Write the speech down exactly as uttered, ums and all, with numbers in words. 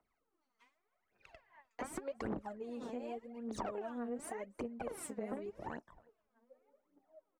Asmi d-wwḍen yikayaden imezwura ar as-ɛeddin di tesdawit.